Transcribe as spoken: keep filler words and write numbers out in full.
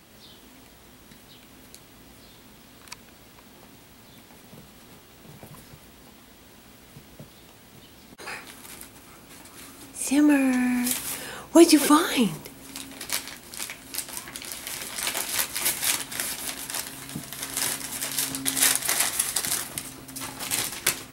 Simmer, what'd you find?